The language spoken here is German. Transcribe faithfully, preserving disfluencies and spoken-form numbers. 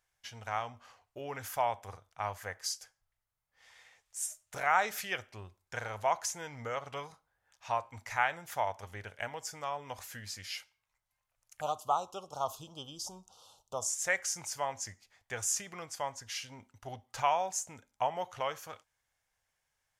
Raum ohne Vater aufwächst. Drei Viertel der erwachsenen Mörder hatten keinen Vater, weder emotional noch physisch. Er hat weiter darauf hingewiesen, dass sechsundzwanzig der siebenundzwanzig brutalsten Amokläufer